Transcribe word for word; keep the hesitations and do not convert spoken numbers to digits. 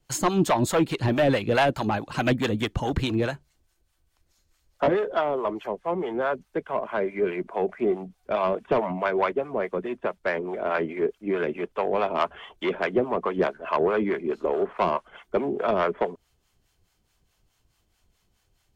心臟衰竭係咩嚟嘅咧？同埋係咪越嚟越普遍嘅咧？喺誒臨床方面咧，的確係越嚟越普遍。誒、呃、就唔係話因為嗰啲疾病誒、呃、越越嚟越多啦嚇，而係因為個人口咧越嚟越老化。咁誒逢